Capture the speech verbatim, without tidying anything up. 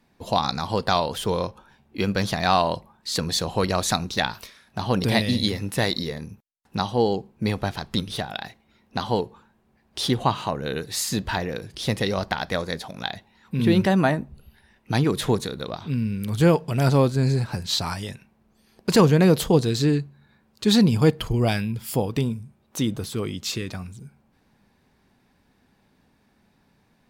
化，然后到说原本想要什么时候要上架，然后你看一延再延，然后没有办法定下来，然后企划好了试拍了，现在又要打掉再重来，我觉得应该蛮蛮有挫折的吧。嗯，我觉得我那个时候真的是很傻眼，而且我觉得那个挫折是就是你会突然否定自己的所有一切这样子。